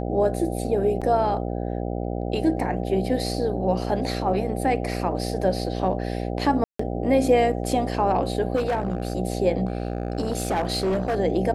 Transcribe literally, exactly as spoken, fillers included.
我自己有一个一个感觉，就是我很讨厌在考试的时候，他们那些监考老师会要你提前一小时或者一个